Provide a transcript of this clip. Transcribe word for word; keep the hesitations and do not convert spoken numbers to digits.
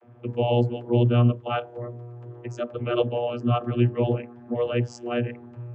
The balls will roll down the platform, except the metal ball is not really rolling, more like sliding.